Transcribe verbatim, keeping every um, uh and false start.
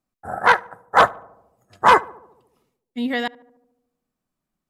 Can you hear that?